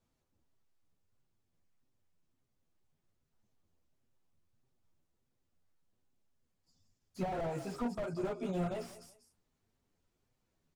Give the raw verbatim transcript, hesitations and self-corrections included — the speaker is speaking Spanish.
Claro, a veces compartir opiniones